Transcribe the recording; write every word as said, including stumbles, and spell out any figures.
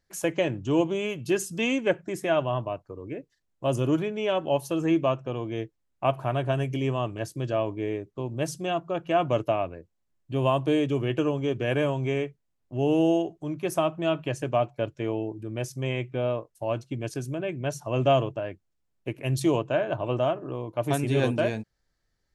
Second जो भी जिस भी व्यक्ति से आप वहां बात करोगे, वहां जरूरी नहीं आप ऑफिसर से ही बात करोगे, आप खाना खाने के लिए वहां मेस में जाओगे तो मेस में आपका क्या बर्ताव है, जो वहां पे जो वेटर होंगे, बहरे होंगे, वो उनके साथ में आप कैसे बात करते हो। जो मेस में एक फौज की मेसेज में ना एक मेस हवलदार होता है, एक एनसीओ होता है हवलदार, काफी सीनियर होता है,